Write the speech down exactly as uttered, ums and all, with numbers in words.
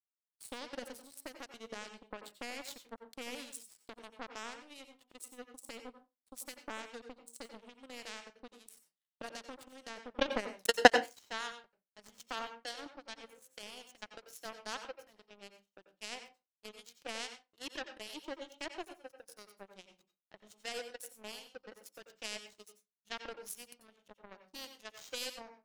sobre essa sustentabilidade do podcast, porque é isso, é um trabalho e a gente precisa que seja sustentável, que a gente seja remunerado por isso, para dar continuidade ao projeto. A gente fala tanto na resistência, na produção da produção independente de podcast, e a gente quer ir para frente, e a gente quer fazer essas pessoas com a gente. A gente vê o crescimento desses podcasts já produzidos, como a gente já falou aqui, que já chegam